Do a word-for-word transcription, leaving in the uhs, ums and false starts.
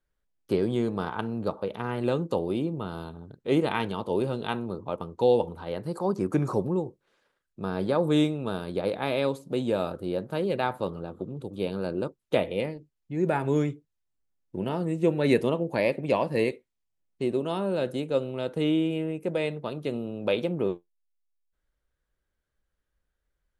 Kiểu như mà anh gọi ai lớn tuổi mà, ý là ai nhỏ tuổi hơn anh mà gọi bằng cô bằng thầy, anh thấy khó chịu kinh khủng luôn. Mà giáo viên mà dạy ai eo bây giờ thì anh thấy là đa phần là cũng thuộc dạng là lớp trẻ dưới ba mươi. Tụi nó nói chung bây giờ tụi nó cũng khỏe, cũng giỏi thiệt. Thì tụi nó là chỉ cần là thi cái bên khoảng chừng bảy chấm rưỡi